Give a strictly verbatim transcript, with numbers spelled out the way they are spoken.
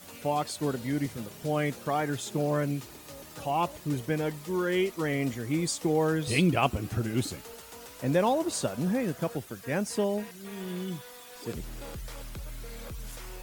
Fox scored a beauty from the point. Kreider scoring. Kopp, who's been a great Ranger, he scores. Dinged up and producing. And then all of a sudden, hey, a couple for Gensel. Mm. City.